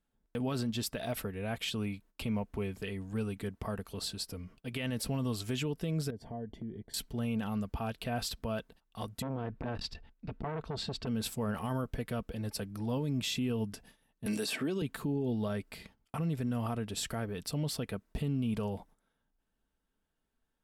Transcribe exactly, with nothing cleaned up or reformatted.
It wasn't just the effort, it actually came up with a really good particle system. Again, it's one of those visual things that's hard to explain on the podcast, but I'll do my best. The particle system is for an armor pickup, and it's a glowing shield and this really cool, like, I don't even know how to describe it. It's almost like a pin needle.